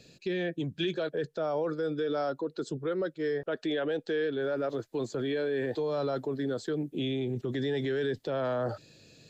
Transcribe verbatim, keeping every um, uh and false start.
que implica esta orden de la Corte Suprema, que prácticamente le da la responsabilidad de toda la coordinación y lo que tiene que ver esta